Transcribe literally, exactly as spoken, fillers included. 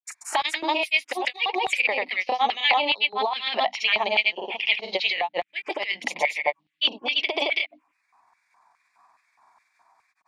Some kids don't like stickers. Some might love to come in and just with a good sticker.